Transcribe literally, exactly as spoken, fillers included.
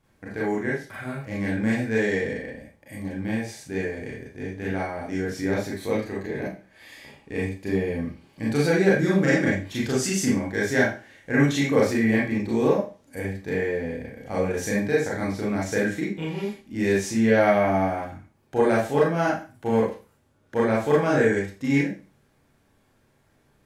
Burgers en el mes de en el mes de, de, de la diversidad sexual, creo que era. Este, entonces había, había un meme chistosísimo que decía, era un chico así bien pintudo, este, adolescente, sacándose una selfie, uh-huh. y decía, por la forma, por, por la forma de vestir,